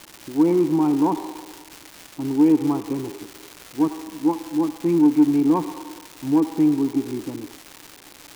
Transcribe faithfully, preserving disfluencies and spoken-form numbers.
Where is my loss and where is my benefit? What, what, what thing will give me loss and what thing will give me benefit?